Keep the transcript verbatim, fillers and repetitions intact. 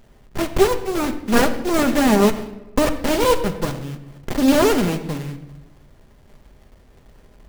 I don't know what more about or any of them to know anything.